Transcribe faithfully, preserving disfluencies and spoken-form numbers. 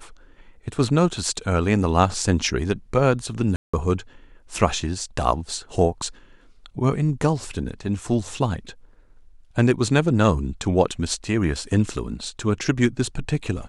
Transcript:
It was noticed early in the last century that birds of the neighbourhood, thrushes, doves, hawks, were engulfed in it in full flight, and it was never known to what mysterious influence to attribute this particular.